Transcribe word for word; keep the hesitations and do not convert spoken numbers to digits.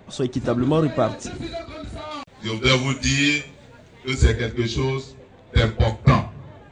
soient équitablement répartis. Je voudrais vous dire que c'est quelque chose d'important.